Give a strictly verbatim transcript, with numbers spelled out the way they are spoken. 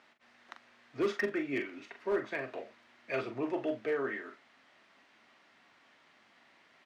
This could be used, for example, as a movable barrier.